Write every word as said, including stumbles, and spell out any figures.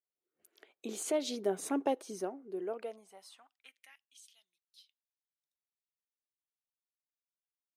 Il s'agit d'un sympathisant de l'organisation État islamique.